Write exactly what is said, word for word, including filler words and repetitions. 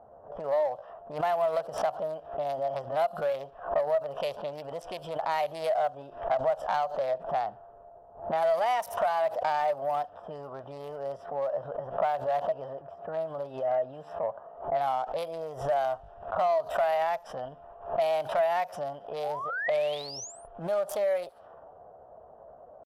too old. You might want to look at something and that has been upgraded, or whatever the case may be, but this gives you an idea of the of what's out there at the time. Now, the last product I want to review is for is, is a product that I think is extremely uh, useful, and uh, it is uh, called Triaxin, and Triaxin is a military